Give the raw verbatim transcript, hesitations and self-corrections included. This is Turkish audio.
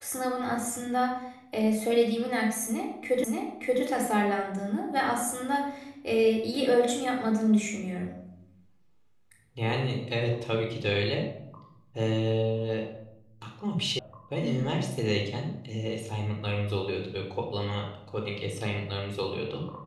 sınavın aslında e, söylediğimin aksine kötü, kötü tasarlandığını ve aslında e, iyi ölçüm yapmadığını düşünüyorum. Yani evet tabii ki de öyle. Ee, aklıma bir şey. Ben Hı hı. üniversitedeyken e, assignment'larımız oluyordu. Böyle kodlama, coding assignment'larımız oluyordu.